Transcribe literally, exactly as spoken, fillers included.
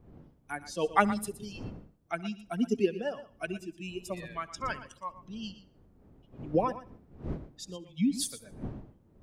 And so I need to be, I need, I need to be a male. I need to be in some yeah. of my time. I can't be one. It's no use for them.